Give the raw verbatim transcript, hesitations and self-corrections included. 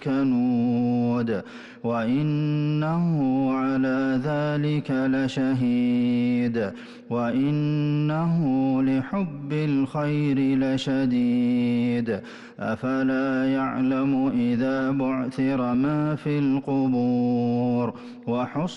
كنود وإنه على ذلك لشهيد وإنه لحب الخير لشديد أفلا يعلم إذا بعثر ما في القبور وحصل